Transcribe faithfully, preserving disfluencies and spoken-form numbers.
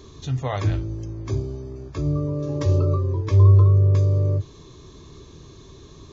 Zum Vater.